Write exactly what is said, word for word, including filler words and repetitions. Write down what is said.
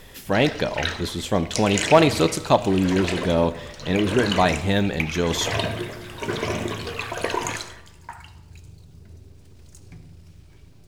Franco. This was from twenty twenty, so it's a couple of years ago, and it was written by him and Joe Smith.